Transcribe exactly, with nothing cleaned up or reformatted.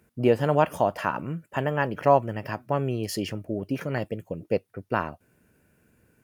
เดี๋ยวธนวัฒน์ขอถามพนักงานอีกรอบนึงนะครับว่ามีสีชมพูที่ข้างในเป็นขนเป็ดหรือเปล่า